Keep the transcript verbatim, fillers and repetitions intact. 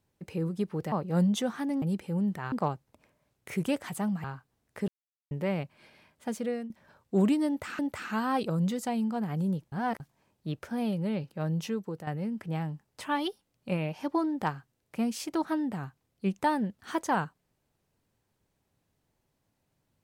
배우기보다 연주하는 많이 배운다 것, 그게 가장 많아. 그런데 사실은 우리는 다, 다 연주자인 건 아니니까 이 플레잉을 연주보다는 그냥 try? 예, 해본다. 그냥 시도한다. 일단 하자.